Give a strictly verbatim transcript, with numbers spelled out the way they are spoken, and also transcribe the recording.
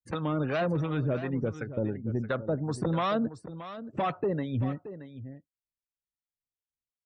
मुसलमान गैर मुस्लिम से शादी नहीं कर सकता लड़की से जब तक मुसलमान फाटे नहीं है।